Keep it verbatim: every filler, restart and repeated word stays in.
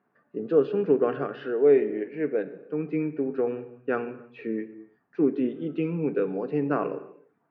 银座松竹广场是位于日本东京都中央区驻地一丁目的摩天大楼。